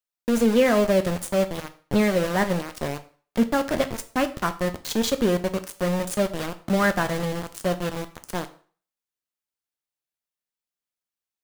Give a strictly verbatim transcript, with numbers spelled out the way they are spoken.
She was a year older than Sylvia, nearly eleven years old, and felt that it was quite proper that she should be able to explain to Sylvia more about a name that Sylvia knew herself.